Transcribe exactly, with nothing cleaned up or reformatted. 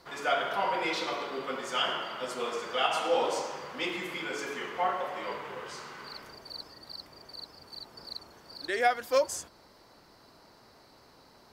is that the combination of the open design as well as the glass walls make you feel as if you're part of the outdoors. There you have it, folks.